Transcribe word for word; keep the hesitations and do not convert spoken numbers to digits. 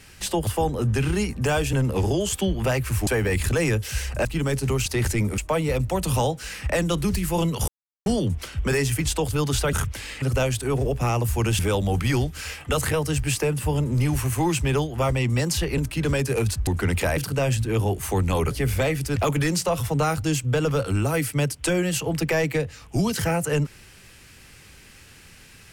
tocht van drieduizend rolstoelwijkvervoer. Twee weken geleden. Een kilometer door Stichting Spanje en Portugal. En dat doet hij voor een doel. Met deze fietstocht wil de stad twintigduizend euro ophalen voor de Zwelmobiel. Dat geld is bestemd voor een nieuw vervoersmiddel waarmee mensen in het kilometer het toer kunnen krijgen. vijftigduizend euro voor nodig. vijfentwintig Elke dinsdag vandaag dus bellen we live met Teunis om te kijken hoe het gaat en